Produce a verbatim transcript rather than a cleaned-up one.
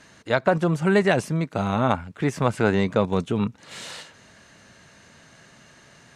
약간 좀 설레지 않습니까? 크리스마스가 되니까 뭐 좀